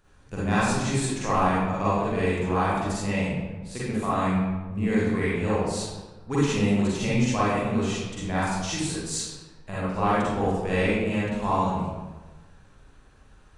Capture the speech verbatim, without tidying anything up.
The Massachusetts tribe above the bay derived its name, signifying near the great hills, which name was changed by the English to Massachusetts and applied to both bay and colony.